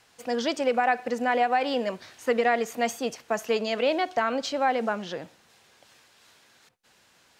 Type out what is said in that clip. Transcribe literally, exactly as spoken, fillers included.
Местных жителей барак признали аварийным, собирались сносить. В последнее время там ночевали бомжи.